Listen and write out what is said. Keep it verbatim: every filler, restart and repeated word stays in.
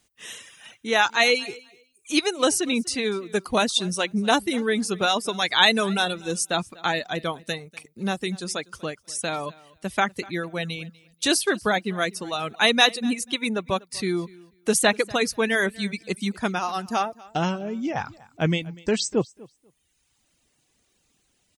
Yeah, I even listening to the questions, like nothing rings a bell. So I'm like, I know none of this stuff. I, I don't think nothing just like clicked. So the fact that you're winning just for bragging rights alone, I imagine he's giving the book to the second place winner if you if you come out on top. Uh, yeah. I mean, there's still